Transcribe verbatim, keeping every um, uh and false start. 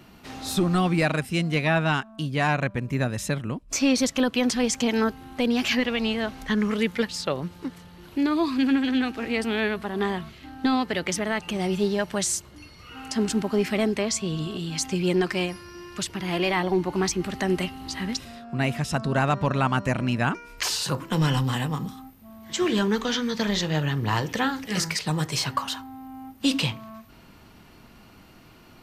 Su novia recién llegada y ya arrepentida de serlo. Sí, sí, es que lo pienso y es que no tenía que haber venido. Tan horrible eso. No, no, no, no, no, por Dios, no, no, no, para nada. No, pero que es verdad que David y yo, pues, somos un poco diferentes y, y estoy viendo que, pues, para él era algo un poco más importante, ¿sabes? Una hija saturada por la maternidad. Soc una mala mare, mamà. Júlia, una cosa no té res a veure amb l'altra. És que és la mateixa cosa. I què?